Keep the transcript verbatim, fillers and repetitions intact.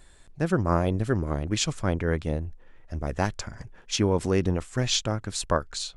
Never mind, never mind, we shall find her again, and by that time she will have laid in a fresh stock of sparks.